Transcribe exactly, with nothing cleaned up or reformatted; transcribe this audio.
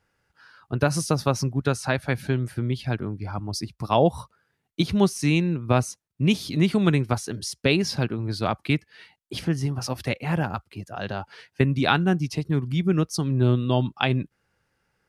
Und das ist das, was ein guter Sci-Fi-Film für mich halt irgendwie haben muss. Ich brauche, ich muss sehen, was nicht, nicht unbedingt, was im Space halt irgendwie so abgeht. Ich will sehen, was auf der Erde abgeht, Alter. Wenn die anderen die Technologie benutzen, um eine, ein